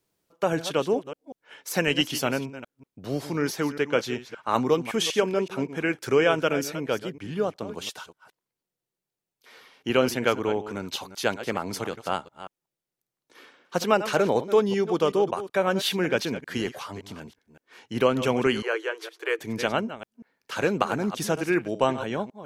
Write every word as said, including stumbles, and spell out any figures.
할지라도 새내기 기사는 무훈을 세울 때까지 아무런 표식이 없는 방패를 들어야 한다는 생각이 밀려왔던 것이다. 이런 생각으로 그는 적지 않게 망설였다. 하지만 다른 어떤 이유보다도 막강한 힘을 가진 그의 광기는 이런 경우를 이야기한 집들에 등장한 다른 많은 기사들을 모방하여